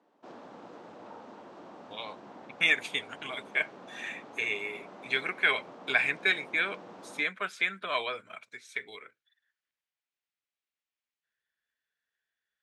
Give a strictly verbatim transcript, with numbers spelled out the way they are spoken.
Wow, mierda, loca. Eh, yo creo que la gente eligió cien por ciento agua de mar, estoy seguro.